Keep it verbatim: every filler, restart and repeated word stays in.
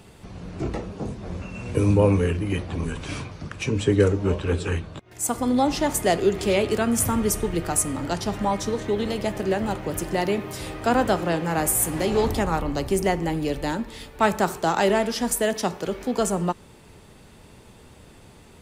Ünvan verdi, getdim götürdüm. Kimsə gəlib götürəcəkdi. Saxlanılan şəxslər ölkəyə İran İslam Respublikasından qaçaqmalçılıq yolu ilə gətirilən narkotikləri Qaradağ rayon ərazisində yol kənarında gizlədilən yerdən paytaxtda ayrı-ayrı şəxslərə çatdırıb pul qazanmaq